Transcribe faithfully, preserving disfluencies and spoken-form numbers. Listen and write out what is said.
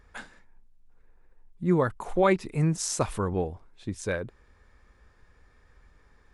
"You are quite insufferable," she said.